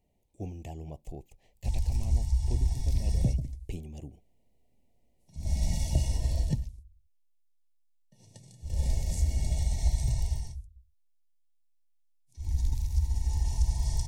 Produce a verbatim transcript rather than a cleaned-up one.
kuom ndalo mathoth. Kata kamano, pod humbe medore piny maru.